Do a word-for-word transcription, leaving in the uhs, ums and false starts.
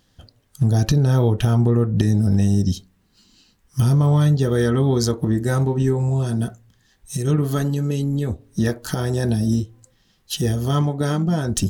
ng'ate naawe otambula odda eno n'eri. Maama Wanjaba yalowooza ku bigambo by'omwana era oluvannyuma ennyo yakkaanya naye. Kyeyava amugamba nti